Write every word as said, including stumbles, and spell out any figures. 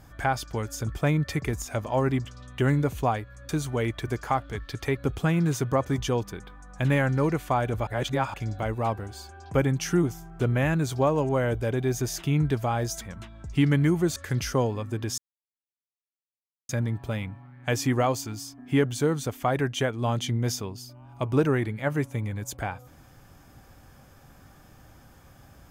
passports and plane tickets have already during the flight his way to the cockpit to take the plane is abruptly jolted, and they are notified of a hijacking by robbers. But in truth, the man is well aware that it is a scheme devised him. He maneuvers control of the descending plane. As he rouses, he observes a fighter jet launching missiles, obliterating everything in its path.